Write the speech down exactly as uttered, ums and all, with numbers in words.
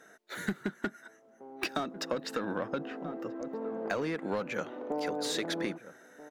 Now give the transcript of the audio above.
Can't touch the Raj. Elliot Rodger killed six people.